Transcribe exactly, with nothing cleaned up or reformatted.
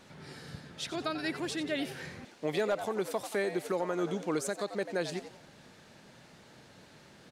Je suis contente de décrocher une qualif. On vient d'apprendre le forfait de Florent Manodou pour le cinquante mètres nage libre.